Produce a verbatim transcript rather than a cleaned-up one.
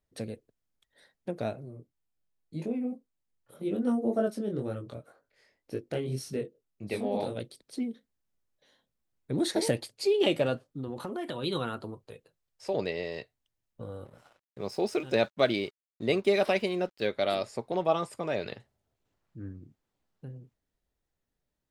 ちゃけ。なんか、いろいろ、いろんな方向から詰めるのがなんか、絶対に必須で。でも、なんかキッチン、もしかしたらキッチン以外からのも考えた方がいいのかなと思って。そうね。うん。でもそうするとやっぱり、連携が大変になっちゃうから、そこのバランスかないよね。うん。うん